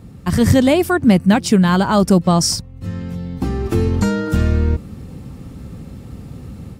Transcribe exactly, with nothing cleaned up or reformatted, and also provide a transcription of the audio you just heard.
Geleverd met Nationale Autopas.